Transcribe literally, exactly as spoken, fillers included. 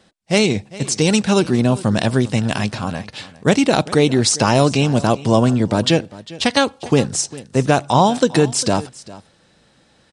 Hey, it's Danny Pellegrino from Everything Iconic. Ready to upgrade your style game without blowing your budget? Check out Quince. They've got all the good stuff.